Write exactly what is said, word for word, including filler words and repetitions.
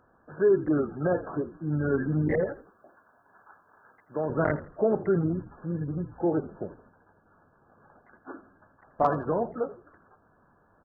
c'est de mettre une lumière dans un contenu qui lui correspond. Par exemple,